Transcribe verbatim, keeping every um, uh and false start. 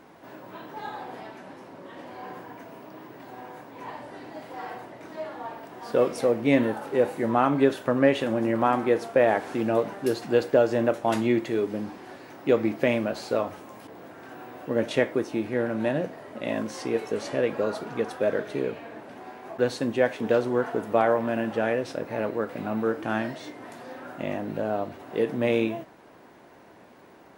So, so again, if, if your mom gives permission when your mom gets back, you know, this, this does end up on YouTube and you'll be famous. So we're going to check with you here in a minute and see if this headache goes gets better too. This injection does work with viral meningitis. I've had it work a number of times, and uh, it may